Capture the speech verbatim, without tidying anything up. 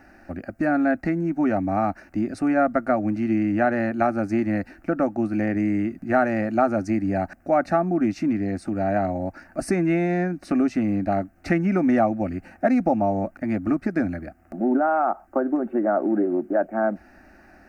ဟုတ်တယ်အပြန်အလှန်ထိန်းညှိဖို့ရမှာဒီအစိုးရဘက်ကဝန်ကြီးတွေရတဲ့လစာဈေးတွေလွှတ်တော်ကိုယ်စားလှယ်တွေရတဲ့လစာဈေးတွေကကွာခြားမှုတွေရှိနေတယ်ဆိုတာရောအစင်ချင်းဆိုလို့ရှိရင်ဒါချိန်ကြီးလို့မရဘူးပေါ့လေအဲ့ဒီအပေါ်မှာရောငယ်ဘယ်လိုဖြစ်တင်လဲဗျမူလဖွဲ့စည်းပုံအခြေခံဥပဒေကိုပြဋ္ဌာန်း